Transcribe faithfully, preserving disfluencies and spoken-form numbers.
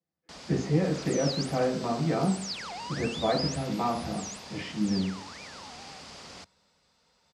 Bisher ist der erste Teil Maria und der zweite Teil Martha erschienen.